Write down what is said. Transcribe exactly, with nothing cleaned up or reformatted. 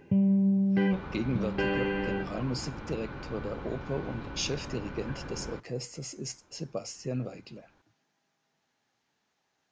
Gegenwärtiger Generalmusikdirektor der Oper und Chefdirigent des Orchesters ist Sebastian Weigle.